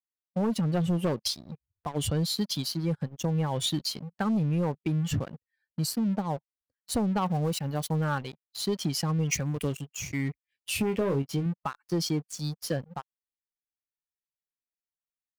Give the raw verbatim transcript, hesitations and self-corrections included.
洪伟强教授就有提，保存尸体是一件很重要的事情。当你没有冰存，你送到送到洪伟强教授那里，尸体上面全部都是蛆，蛆都已经把这些肌症把